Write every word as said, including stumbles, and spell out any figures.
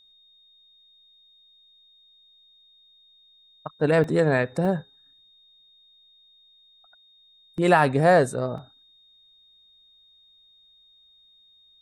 اكتر لعبه تقيله انا لعبتها تقيله على الجهاز اه.